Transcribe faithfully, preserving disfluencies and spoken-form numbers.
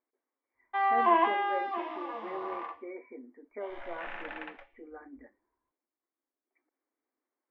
Pemberton went into a railway station to telegraph the news to London.